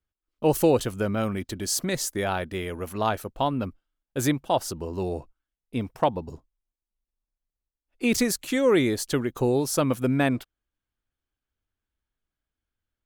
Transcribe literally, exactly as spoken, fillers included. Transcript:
or thought of them only to dismiss the idea of life upon them as impossible or improbable. It is curious to recall some of the mental